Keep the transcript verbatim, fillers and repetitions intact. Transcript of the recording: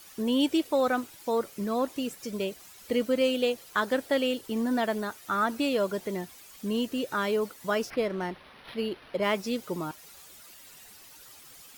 നീതി forum four north ഈസ്റ്റിന്റെ ത്രിപുരയിലെ അഗർത്തലയിൽ ഇന്ന് നടന്ന ആദ്യ യോഗത്തിന് നീതി ആയോഗ് വൈസ് ചെയർമാൻ ശ്രീ രാജീവ് കുമാർ